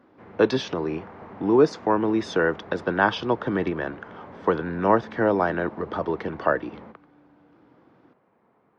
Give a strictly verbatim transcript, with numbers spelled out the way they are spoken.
Additionally, Lewis formerly served as the National Committeeman for the North Carolina Republican Party.